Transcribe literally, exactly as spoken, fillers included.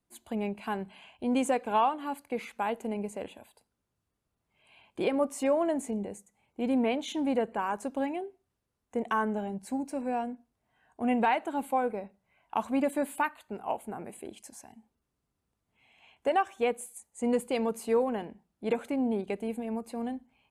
bringen kann in dieser grauenhaft gespaltenen Gesellschaft. Die Emotionen sind es, die die Menschen wieder dazu bringen, den anderen zuzuhören und in weiterer Folge auch wieder für Fakten aufnahmefähig zu sein. Denn auch jetzt sind es die Emotionen, jedoch die negativen Emotionen,